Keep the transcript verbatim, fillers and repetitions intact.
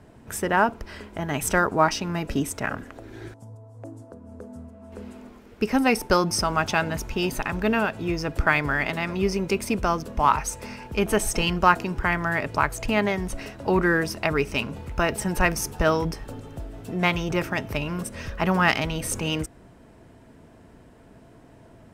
Mix it up, and I start washing my piece down. Because I spilled so much on this piece, I'm gonna use a primer, and I'm using Dixie Belle's Boss. It's a stain blocking primer. It blocks tannins, odors, everything. But since I've spilled many different things, I don't want any stains.